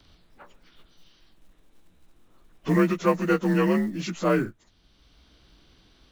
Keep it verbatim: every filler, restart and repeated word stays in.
도널드 트럼프 대통령은 이십사일